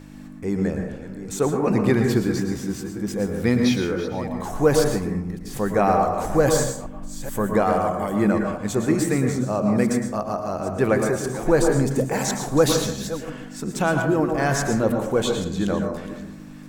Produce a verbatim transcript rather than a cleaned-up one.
Amen. So we want to get into this, this, this, this adventure on questing for God, a quest for God, you know. And so these things uh, make a, a, a difference. Like I said, quest, it means to ask questions. Sometimes we don't ask enough questions, you know.